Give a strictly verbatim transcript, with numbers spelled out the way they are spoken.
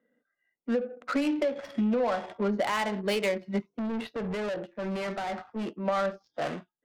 The prefix "North" was added later to distinguish the village from nearby Fleet Marston.